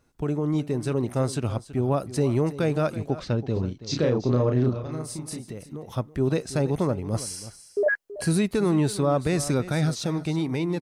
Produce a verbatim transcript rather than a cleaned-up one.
ポリゴン にてんゼロ に関する発表は全よんかいが予告されており、次回行われるガバナンスについての発表で最後となります。続いてのニュースは、ベースが開発者向けにメインネッ